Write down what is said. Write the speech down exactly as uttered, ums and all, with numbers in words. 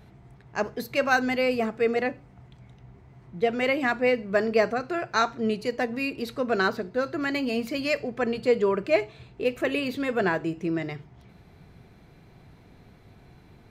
अब उसके बाद मेरे यहाँ पे मेरा जब मेरे यहाँ पे बन गया था, तो आप नीचे तक भी इसको बना सकते हो। तो मैंने यहीं से ये ऊपर नीचे जोड़ के एक फली इसमें बना दी थी मैंने।